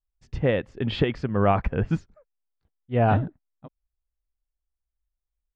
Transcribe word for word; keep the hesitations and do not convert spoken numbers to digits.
tits and shake some maracas. Yeah.